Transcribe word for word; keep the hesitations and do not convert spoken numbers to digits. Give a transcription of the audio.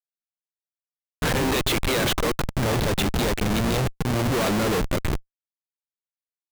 Jende txiki askok, gauza txikiak eginen, mundu alda daukate.